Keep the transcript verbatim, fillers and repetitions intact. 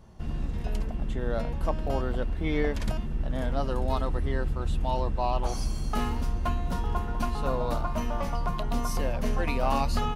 Got your uh, cup holders up here, and then another one over here for smaller bottles. So uh, it's uh, pretty awesome.